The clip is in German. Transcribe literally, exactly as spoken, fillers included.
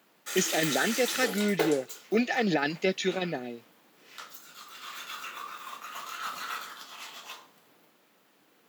ist ein Land der Tragödie und ein Land der Tyrannei.